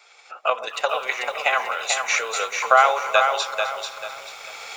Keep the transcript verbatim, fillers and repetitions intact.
of the television cameras showed a crowd that was